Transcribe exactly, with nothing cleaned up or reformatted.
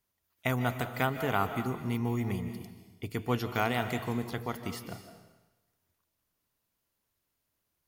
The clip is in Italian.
È un attaccante rapido nei movimenti e che può giocare anche come trequartista.